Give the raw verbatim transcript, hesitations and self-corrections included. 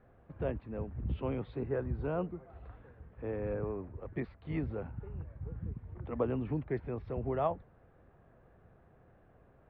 Importante, né? Um sonho se realizando, é, a pesquisa, trabalhando junto com a extensão rural.